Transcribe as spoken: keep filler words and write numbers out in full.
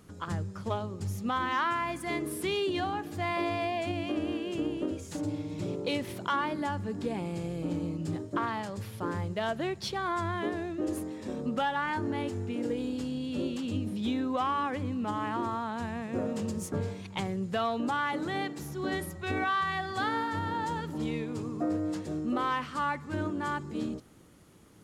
I'll close my eyes and see your face. If I love again, I'll find other charms, but I'll make believe you are in my arms. And though my lips whisper I love you, my heart will not beat